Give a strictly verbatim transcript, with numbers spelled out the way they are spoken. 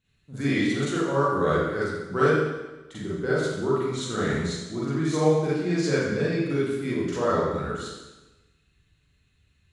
These Mister Arkwright has bred to the best working strains, with the result that he has had many good field trial winners.